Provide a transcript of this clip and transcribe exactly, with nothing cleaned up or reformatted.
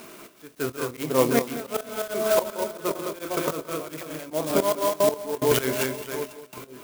Wszyscy zdrowi. Zdrowi. Przepracowaliśmy mocno, że już